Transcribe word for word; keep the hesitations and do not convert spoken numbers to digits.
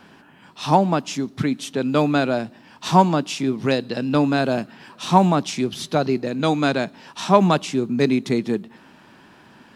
how much you've preached, and no matter how much you've read, and no matter how much you've studied, and no matter how much you've meditated,